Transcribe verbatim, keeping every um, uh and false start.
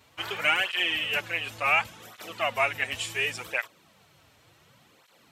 muito grande e acreditar no trabalho que a gente fez até agora.